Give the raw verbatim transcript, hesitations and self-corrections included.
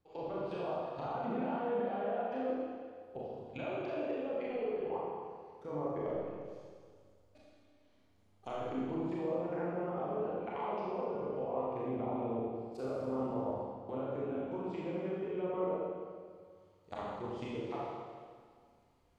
وفسر هذه الآية بآيات أخرى لم تنزل في موضع واحد كما في آية الكرسي. آية الكرسي وردت عندنا أبدا العرش ورد في القرآن الكريم لعله سبع ثمان مرات، ولكن الكرسي لم يرد إلا ماذا؟ يعني كرسي الحق.